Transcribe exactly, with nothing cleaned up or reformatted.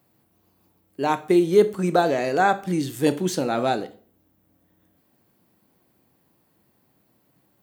La paye prix bagay là plus vingt pour cent la valeur.